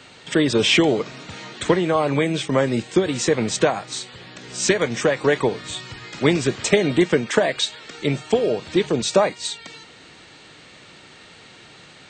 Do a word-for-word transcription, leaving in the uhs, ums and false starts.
Trees are short. twenty-nine wins from only thirty-seven starts. Seven track records. Wins at ten different tracks in four different states.